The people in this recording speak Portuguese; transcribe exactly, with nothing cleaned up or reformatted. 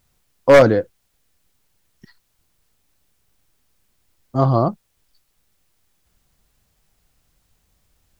Olha, aham.